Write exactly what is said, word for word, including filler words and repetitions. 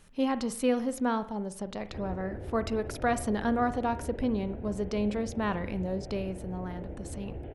He had to seal his mouth on the subject, however, for to express an unorthodox opinion was a dangerous matter in those days in the land of the saint.